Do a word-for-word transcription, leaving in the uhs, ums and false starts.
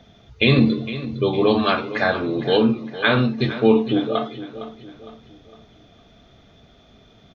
Endo logró marcar un gol ante Portugal.